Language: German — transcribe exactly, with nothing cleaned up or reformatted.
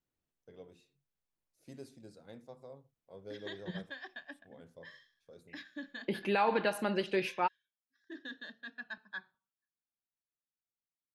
Wäre, glaube ich, vieles, vieles einfacher, aber wäre, glaube ich, auch einfach so einfach. Ich weiß nicht. Ich glaube, dass man sich durch Sprache